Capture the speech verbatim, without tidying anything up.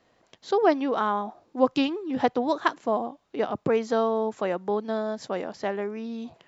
So when you are working you have to work hard for your appraisal, for your bonus, for your salary